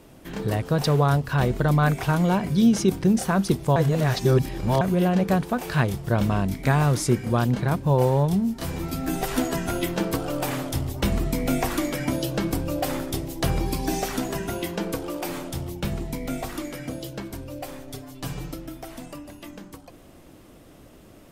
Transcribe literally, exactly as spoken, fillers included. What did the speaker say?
และก็จะวางไข่ประมาณครั้งละ ยี่สิบถึงสามสิบ ฟองโดยเวลาในการฟักไข่ประมาณเก้าสิบวันครับผม